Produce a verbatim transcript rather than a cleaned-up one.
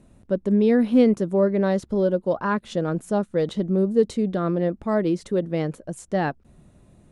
But the mere hint of organized political action on suffrage had moved the two dominant parties to advance a step.